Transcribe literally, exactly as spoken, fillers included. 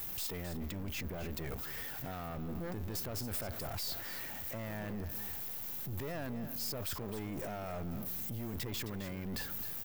stand, do what you got to do. Um, th this doesn't affect us. And then subsequently, um, you and Taysha were named